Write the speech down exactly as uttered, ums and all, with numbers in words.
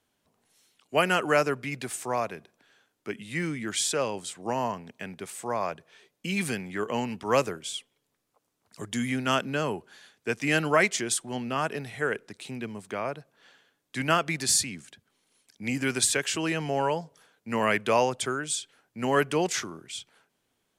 Why not rather be defrauded? But you yourselves wrong and defraud, even your own brothers. Or do you not know that the unrighteous will not inherit the kingdom of God? Do not be deceived. Neither the sexually immoral, nor idolaters, nor adulterers,